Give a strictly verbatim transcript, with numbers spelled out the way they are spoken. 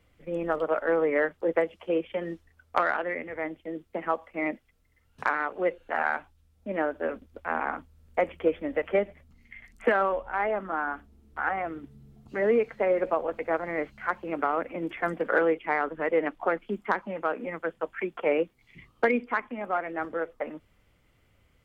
intervene a little earlier with education or other interventions to help parents uh, with, uh, you know, the uh, education of their kids. So I am, uh, I am really excited about what the governor is talking about in terms of early childhood. And, of course, he's talking about universal pre-K, but he's talking about a number of things.